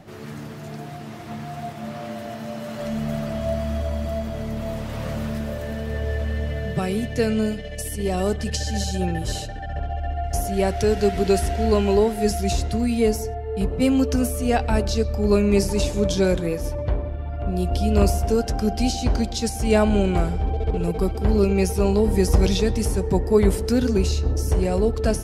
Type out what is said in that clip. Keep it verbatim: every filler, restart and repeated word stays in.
Баитаны сияотик шижимиш. Сиятыды будоскулом ловвезыш туез, и пемытын сия аджа кулом мезыш вуджарез. Никино стот кытиши кытча сиямуна, но какула мезон ловвез вържати са покою втырлыш, сиялок тас